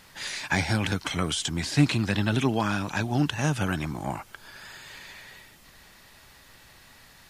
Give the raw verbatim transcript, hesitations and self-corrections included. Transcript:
I held her close to me, thinking that in a little while I won't have her anymore.